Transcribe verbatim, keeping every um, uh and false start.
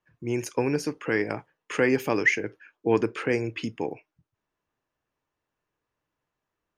means owners of prayer, prayer fellowship, or the praying people.